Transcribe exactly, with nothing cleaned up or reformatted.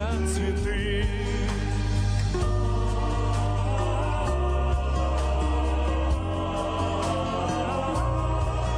цветы.